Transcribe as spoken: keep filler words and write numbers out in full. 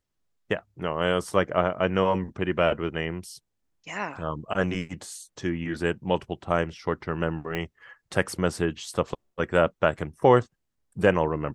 Yeah, no, I was like, I, I know I'm pretty bad with names. Yeah. Um, I need to use it multiple times, short-term memory, text message, stuff like that, back and forth. Then I'll remember